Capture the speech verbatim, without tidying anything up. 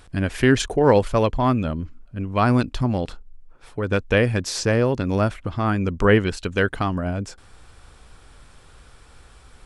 And a fierce quarrel fell upon them, and violent tumult, for that they had sailed and left behind the bravest of their comrades.